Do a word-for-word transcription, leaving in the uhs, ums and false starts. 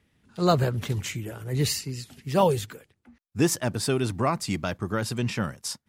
I love having Tim Cheetah on. I just he's he's always good. This episode is brought to you by Progressive Insurance.